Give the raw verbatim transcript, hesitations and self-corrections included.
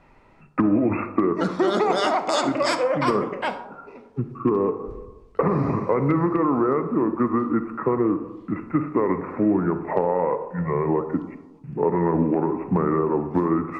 doorstep. It's, uh, I never got around to it because it, it's kind of, it's just started falling apart, you know, like it's, I don't know what it's made out of, but it's,